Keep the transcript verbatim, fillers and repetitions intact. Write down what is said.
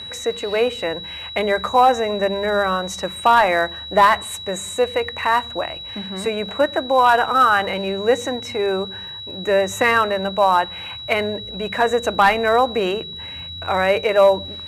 situation, and you're causing the neurons to fire that specific pathway. Mm-hmm. So you put the baud on and you listen to the sound in the baud, and because it's a binaural beat, all right, it'll